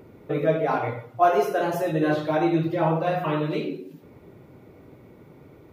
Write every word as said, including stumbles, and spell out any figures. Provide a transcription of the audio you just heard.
America के आगे। और इस तरह से विनाशकारी युद्ध क्या होता है, फाइनली